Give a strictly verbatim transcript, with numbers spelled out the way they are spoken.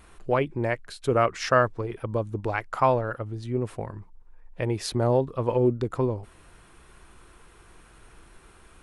white neck stood out sharply above the black collar of his uniform, and he smelled of eau de Cologne.